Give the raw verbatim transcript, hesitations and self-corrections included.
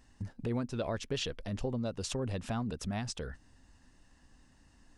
They went to the archbishop and told him that the sword had found its master.